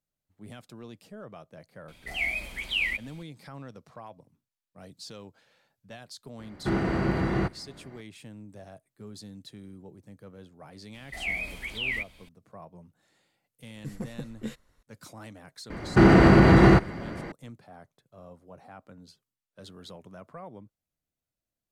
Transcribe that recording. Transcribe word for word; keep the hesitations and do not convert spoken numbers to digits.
We have to really care about that character. And then we encounter the problem, right? So that's going to be a situation that goes into what we think of as rising action, the buildup of the problem, and then the climax of the story, the eventual impact of what happens as a result of that problem.